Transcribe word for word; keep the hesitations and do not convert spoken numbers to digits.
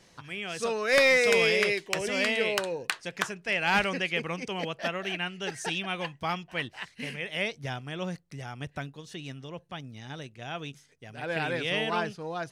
Mío, eso, eso es, eso es, corillo. Eso es, eso es que se enteraron de que pronto me voy a estar orinando encima con Pampers. Que me, eh, ya, me los, ya me están consiguiendo los pañales, Gaby. Ya me dale, escribieron. Dale, eso va, eso va.